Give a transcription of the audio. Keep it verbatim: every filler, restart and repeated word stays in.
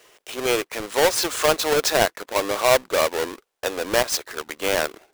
He made a convulsive frontal attack upon the hobgoblin, and the massacre began.